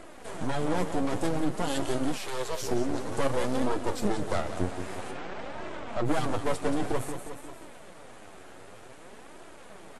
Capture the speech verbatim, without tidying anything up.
ma un'ottima tenuta anche in discesa su terreni molto accidentati. Abbiamo questo microfono